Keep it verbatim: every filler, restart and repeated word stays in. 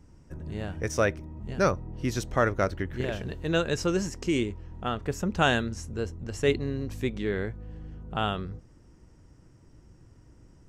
Yeah. It's like, yeah. no, he's just part of God's good creation. Yeah, and, and, and so this is key, because um, sometimes the the Satan figure, um,